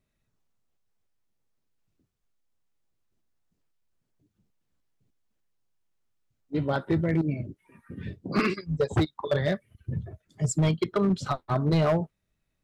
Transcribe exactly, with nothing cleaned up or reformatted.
ये बातें बड़ी हैं। जैसे एक और है इसमें कि तुम सामने आओ